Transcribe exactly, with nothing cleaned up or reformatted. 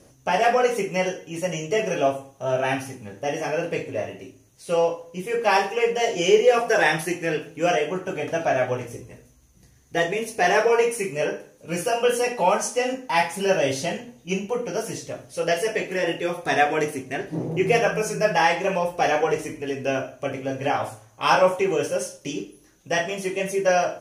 Parabolic signal is an integral of uh, ramp signal. That is another peculiarity. So if you calculate the area of the ramp signal, you are able to get the parabolic signal. That means parabolic signal resembles a constant acceleration input to the system. So that's a peculiarity of parabolic signal. You can represent the diagram of parabolic signal in the particular graph. R of t versus t. That means you can see the